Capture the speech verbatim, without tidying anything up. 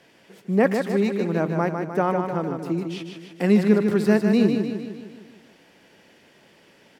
Next, Next week, I'm going to have Mike McDonald come and teach, and he's going to present need.